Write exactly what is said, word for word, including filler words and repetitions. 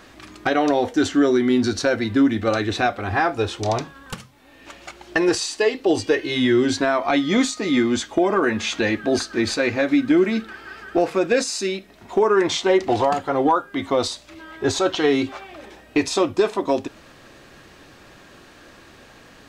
I don't know if this really means it's heavy duty, but I just happen to have this one. And the staples that you use, now I used to use quarter inch staples. They say heavy duty. Well, for this seat, quarter inch staples aren't going to work because it's such a, it's so difficult.